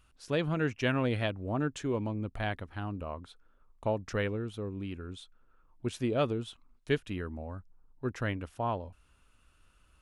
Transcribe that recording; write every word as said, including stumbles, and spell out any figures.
Slave hunters generally had one or two among the pack of hound dogs, called trailers or leaders, which the others, fifty or more, were trained to follow.